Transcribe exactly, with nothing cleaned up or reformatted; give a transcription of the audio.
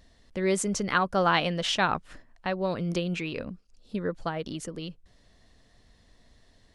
"There isn't an alkali in the shop. I won't endanger you," he replied easily.